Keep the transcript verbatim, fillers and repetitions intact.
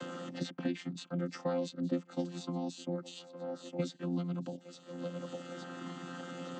His patience under trials and difficulties of all sorts was illimitable.